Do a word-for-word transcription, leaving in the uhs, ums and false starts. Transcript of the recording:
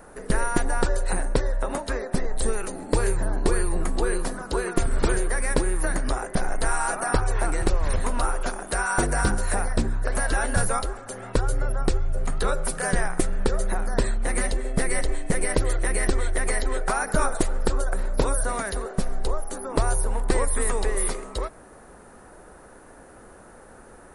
I'm a bit Twitter, wave, wave, wave, wave, wave, wave, ma da da da, ma da da da, da da da da, don't get out, yage, yage, yage, yage, yage, back up, what's the way, what's the way,